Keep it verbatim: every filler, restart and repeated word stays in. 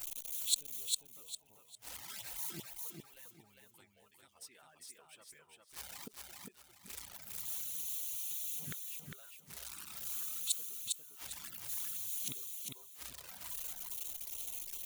Pagmula yung mula kay Monica kasi alis daw siya pero siya wala siya. Basta good, basta good.